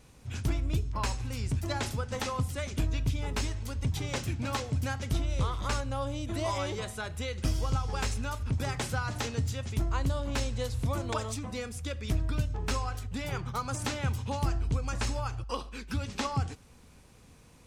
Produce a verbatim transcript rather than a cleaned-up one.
Beat me? Oh please, that's what they all say. You can't get with the kid, no, not the kid. Uh-uh, no he didn't. Oh yes I did, while I wax enough backsides in a jiffy. I know he ain't just frontin' on him. But you damn skippy, good god damn, I'ma slam hard with my squad. Uh, good god.